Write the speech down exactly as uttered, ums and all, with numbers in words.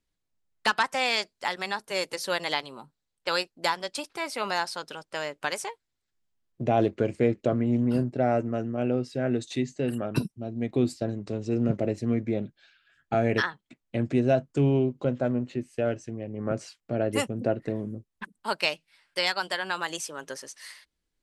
Capaz te, al menos te, te suben el ánimo. Te voy dando chistes y vos me das otros, ¿te parece? Dale, perfecto. A mí mientras más malos sean los chistes, más, más me gustan, entonces me parece muy bien. A ver, Ah, empieza tú, cuéntame un chiste, a ver si me animas para yo contarte uno. ok. Te voy a contar uno malísimo entonces.